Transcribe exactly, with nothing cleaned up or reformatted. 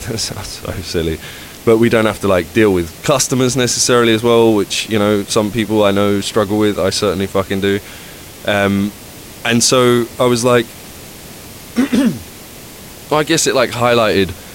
That sounds so silly. But we don't have to like deal with customers necessarily as well, which, you know, some people I know struggle with. I certainly fucking do. Um, and so I was like, I guess it like highlighted